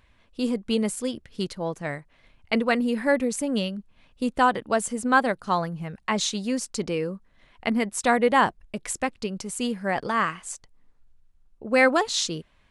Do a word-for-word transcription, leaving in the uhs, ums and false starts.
He had been asleep, he told her, and when he heard her singing, he thought it was his mother calling him, as she used to do, and had started up, expecting to see her at last. Where was she?